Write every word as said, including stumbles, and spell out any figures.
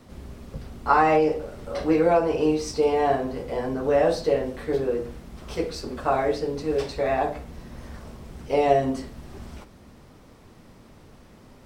I, we were on the East End, and the West End crew had kicked some cars into a track, and